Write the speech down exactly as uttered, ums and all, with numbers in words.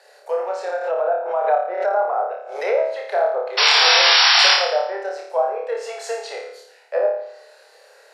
quando você vai trabalhar com uma gaveta aramada. Neste caso aqui, são gavetas de quarenta e cinco centímetros. É